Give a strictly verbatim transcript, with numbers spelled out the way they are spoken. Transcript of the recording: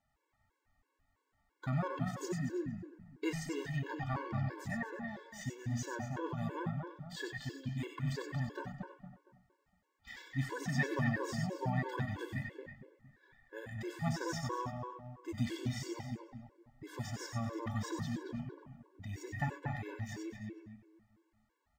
Comment pense-t-il essayer d'apprendre en matière s'ils ne savent pas vraiment ce qui est plus important? Des fois, ces informations vont être nouvelles. Euh, des fois, ça sera des définitions. Des fois, ça sera des procédures, des étapes à réaliser.